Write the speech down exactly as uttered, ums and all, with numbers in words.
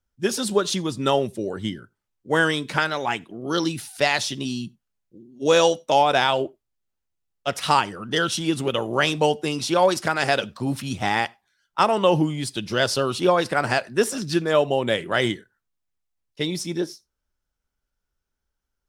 This is what she was known for here, wearing kind of like really fashiony, well thought out attire. There she is with a rainbow thing. She always kind of had a goofy hat. I don't know who used to dress her. She always kind of had, this is Janelle Monáe right here. Can you see this?